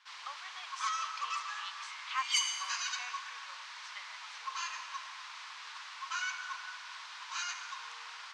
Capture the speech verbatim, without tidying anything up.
Over the ensuing days and weeks, Captain Nemo was very frugal with his visits.